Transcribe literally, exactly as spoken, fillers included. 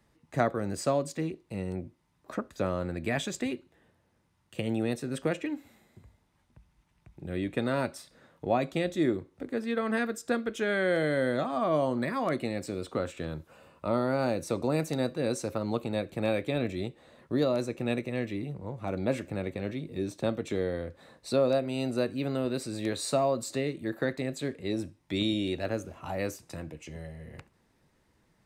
copper in the solid state, and krypton in the gaseous state? Can you answer this question? No, you cannot. Why can't you? Because you don't have its temperature. Oh, now I can answer this question. All right, so glancing at this, if I'm looking at kinetic energy, realize that kinetic energy, well, how to measure kinetic energy is temperature. So that means that even though this is your solid state, your correct answer is B. That has the highest temperature.